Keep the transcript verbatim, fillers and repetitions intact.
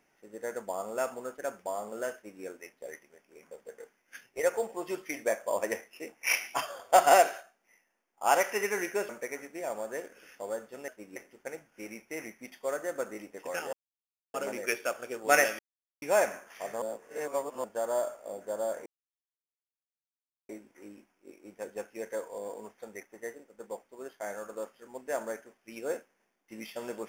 যেটা একটা বাংলা মনে হচ্ছে একটা বাংলা সিরিয়াল দেখছে আলটিমেটলি। এরকম প্রচুর ফিডব্যাক পাওয়া যাচ্ছে। আর আর একটা যেটা রিকোয়েস্ট, ওটাকে যদি আমাদের সবার জন্য একটুখানি দেরিতে রিপিট করা যায় বা দেরিতে করা যায়, মানে কি হয় যারা যারা এই জাতীয় একটা অনুষ্ঠান দেখতে চাইছেন তাদের বক্তব্য সাড়ে নটা দশটার মধ্যে আমরা একটু ফ্রি হয়ে টিভির সামনে বসে